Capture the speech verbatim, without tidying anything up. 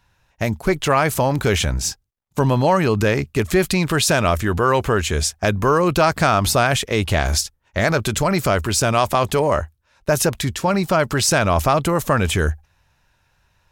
and quick-dry foam cushions. For Memorial Day, get fifteen percent off your Burrow purchase at burrow.com slash ACAST and up to twenty-five percent off outdoor. That's up to twenty-five percent off outdoor furniture.